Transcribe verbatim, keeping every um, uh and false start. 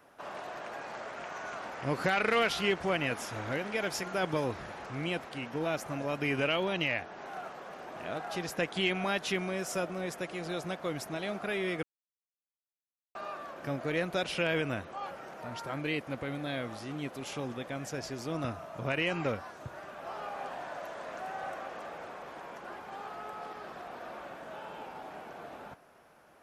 Ну, хорош японец. Венгера всегда был меткий, глаз на молодые дарования. И вот через такие матчи мы с одной из таких звезд знакомимся. На левом краю игры конкурент Аршавина. Потому что Андрей, напоминаю, в «Зенит» ушел до конца сезона в аренду.